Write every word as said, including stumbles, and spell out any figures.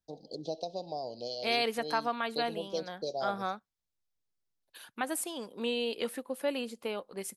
Ele já tava mal, né? É, Aí ele já tava foi mais todo mundo velhinho, já né? esperava. Aham. Mas assim, me, eu fico feliz de ter desse